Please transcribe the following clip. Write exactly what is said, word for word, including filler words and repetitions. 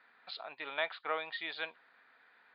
until next growing season.